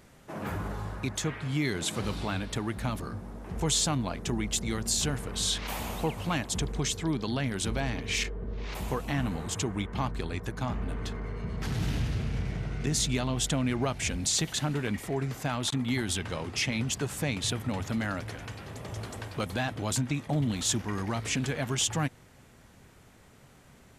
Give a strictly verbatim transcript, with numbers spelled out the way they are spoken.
It took years for the planet to recover, for sunlight to reach the Earth's surface, for plants to push through the layers of ash, for animals to repopulate the continent. This Yellowstone eruption six hundred forty thousand years ago changed the face of North America. But that wasn't the only super eruption to ever strike.